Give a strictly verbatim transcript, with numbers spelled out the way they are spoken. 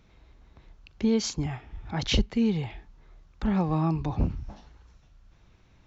песня а четыре про ламбу